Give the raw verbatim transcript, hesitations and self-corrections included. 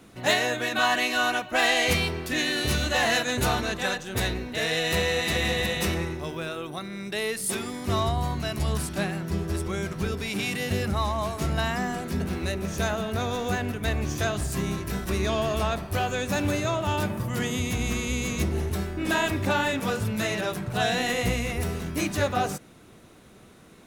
Everybody gonna pray to the heavens on the judgment day. Oh well, one day soon all men will stand. His word will be heeded in all the land. Men shall know and men shall see. We all are brothers and we all are free. Mankind was made of clay. Each of us